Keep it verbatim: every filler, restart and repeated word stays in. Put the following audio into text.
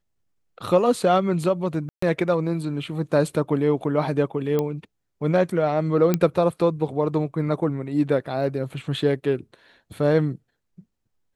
خلاص يا عم، نظبط الدنيا كده وننزل نشوف انت عايز تاكل ايه وكل واحد ياكل ايه ون... وناكله يا عم. ولو انت بتعرف تطبخ برضه ممكن ناكل من ايدك عادي، مفيش مشاكل. فاهم؟